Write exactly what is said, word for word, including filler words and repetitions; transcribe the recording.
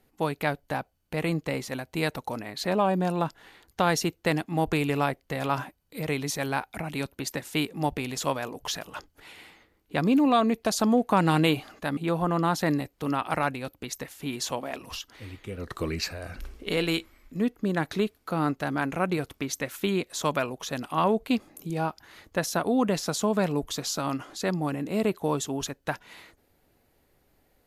voi käyttää perinteisellä tietokoneen selaimella tai sitten mobiililaitteella erillisellä radiot piste fi mobiilisovelluksella. Ja minulla on nyt tässä mukanani, johon on asennettuna radiot piste fi-sovellus. Eli kerrotko lisää? Eli nyt minä klikkaan tämän radiot piste fi-sovelluksen auki ja tässä uudessa sovelluksessa on semmoinen erikoisuus, että